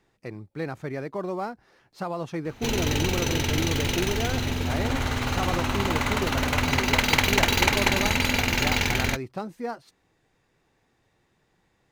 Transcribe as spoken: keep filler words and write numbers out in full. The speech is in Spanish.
en plena Feria de Córdoba, sábado seis de junio en el número treinta y uno de Úbeda, en Jaén, sábado uno de julio en la Plaza de Córdoba, ya a larga distancia.